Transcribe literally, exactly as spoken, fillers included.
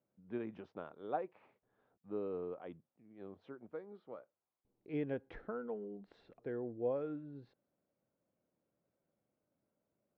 do they just not like the, I, you know, certain things? What? In Eternals, there was